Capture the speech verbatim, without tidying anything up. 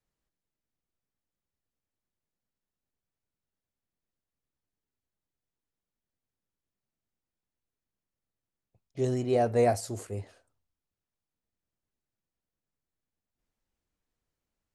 Yo diría de azufre.